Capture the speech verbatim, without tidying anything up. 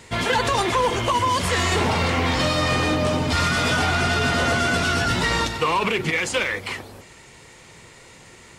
Ratunku! Pomocy! Dobry piesek!